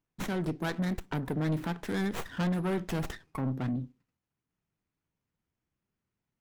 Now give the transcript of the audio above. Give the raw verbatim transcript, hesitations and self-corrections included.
department at the manufacturer's Hanover Trust Company.